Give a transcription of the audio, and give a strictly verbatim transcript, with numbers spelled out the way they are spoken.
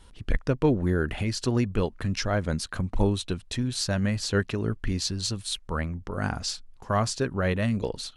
He picked up a weird, hastily built contrivance composed of two semicircular pieces of spring brass, crossed at right angles.